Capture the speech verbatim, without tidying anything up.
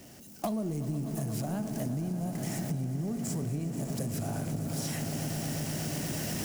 Allerlei dingen ervaart en meemaakt die je nooit voorheen hebt ervaren.